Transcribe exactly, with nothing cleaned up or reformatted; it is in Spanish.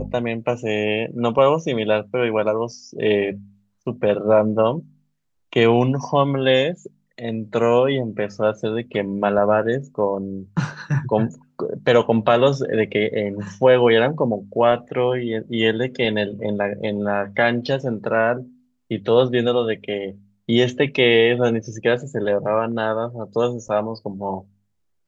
También pasé, no por algo similar, pero igual algo eh, súper random, que un homeless entró y empezó a hacer de que malabares con, con, pero con palos de que en fuego, y eran como cuatro, y, y él de que en el, en la, en la cancha central, y todos viéndolo de que, y este que es, o sea, ni siquiera se celebraba nada, o sea, todos estábamos como